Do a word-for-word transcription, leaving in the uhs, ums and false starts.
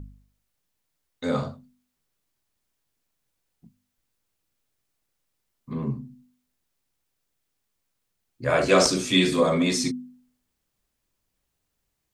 Ja. Hm. Ja, hier hast du viel so ermäßigt.